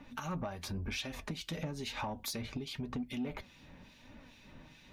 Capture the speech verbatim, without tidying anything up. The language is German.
Arbeiten beschäftigte er sich hauptsächlich mit dem Elektro-